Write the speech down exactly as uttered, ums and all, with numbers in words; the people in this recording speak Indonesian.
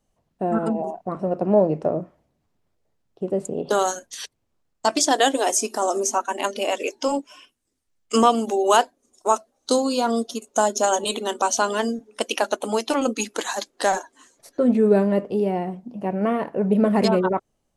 eh, Mm-mm. langsung ketemu gitu. Gitu sih. Betul. Tapi sadar nggak sih kalau misalkan L D R itu membuat waktu yang kita jalani dengan pasangan ketika ketemu itu lebih berharga. Setuju banget, iya. Karena lebih Ya menghargai nggak? waktu.